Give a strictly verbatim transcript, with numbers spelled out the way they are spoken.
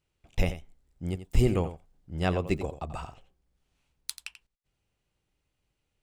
te nyithindo nyalo dhigo abal.